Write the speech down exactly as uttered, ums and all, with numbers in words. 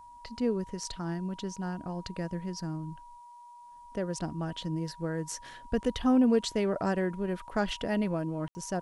to deal with his time which is not altogether his own. There was not much in these words, but the tone in which they were uttered would have crushed anyone more susceptible